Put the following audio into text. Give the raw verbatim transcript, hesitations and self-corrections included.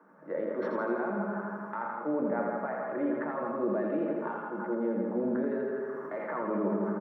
Iaitu semalam aku dapat recover balik aku punya Google account dulu.